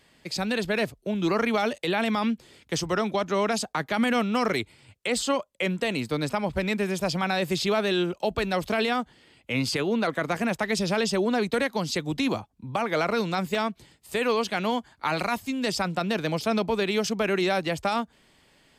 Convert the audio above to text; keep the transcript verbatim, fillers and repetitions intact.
Alexander Zverev, un duro rival, el alemán, que superó en cuatro horas a Cameron Norrie. Eso en tenis, donde estamos pendientes de esta semana decisiva del Open de Australia. En segunda, el Cartagena hasta que se sale segunda victoria consecutiva. Valga la redundancia, cero dos ganó al Racing de Santander, demostrando poderío, superioridad. Ya está